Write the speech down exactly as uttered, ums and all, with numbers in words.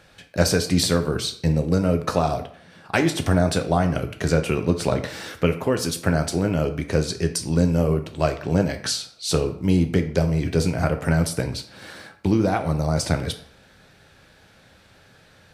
S S D servers in the Linode cloud. I used to pronounce it Linode because that's what it looks like. But of course, it's pronounced Linode because it's Linode like Linux. So me, big dummy who doesn't know how to pronounce things, blew that one the last time I